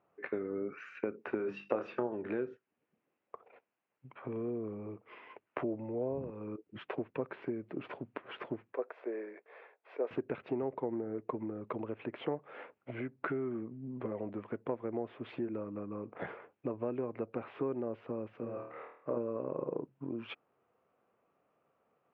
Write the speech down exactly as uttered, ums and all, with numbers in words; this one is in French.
Que cette euh, citation anglaise. Heu, pour moi, heu, je trouve pas que c'est je trouve je trouve pas que c'est c'est assez pertinent comme, heu, comme, heu, comme réflexion, vu que, ben, on devrait pas vraiment associer la la la la valeur de la personne à sa sa à je